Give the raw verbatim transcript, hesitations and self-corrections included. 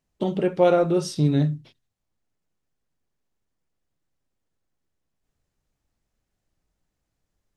tão preparado assim, né?